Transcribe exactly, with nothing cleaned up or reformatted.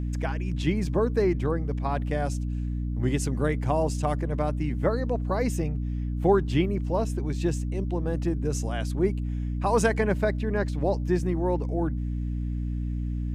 Scotty G's birthday during the podcast, and we get some great calls talking about the variable pricing for Genie Plus that was just implemented this last week. How is that going to affect your next Walt Disney World or